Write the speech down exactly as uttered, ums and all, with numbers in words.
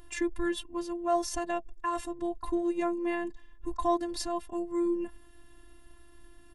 Troopers was a well-set-up, affable, cool young man who called himself Orun.